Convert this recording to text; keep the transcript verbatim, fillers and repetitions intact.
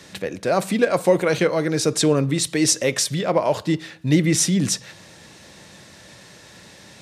Welt. Ja, viele erfolgreiche Organisationen wie SpaceX, wie aber auch die Navy Seals